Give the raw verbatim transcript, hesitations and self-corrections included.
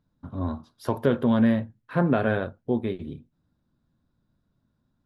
어, 석 달 동안에 한 나라 뽀개기.